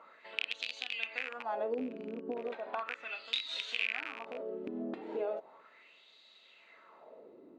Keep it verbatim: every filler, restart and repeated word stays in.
സീസണിലൊക്കെ നനവും ഈർപ്പവും തട്ടാത്ത സ്ഥലത്തും വെച്ചിരുന്നാൽ നമുക്ക് അത്യാവശ്യം